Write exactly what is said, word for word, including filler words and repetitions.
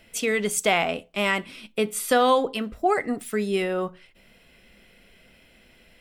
It's here to stay. And it's so important for you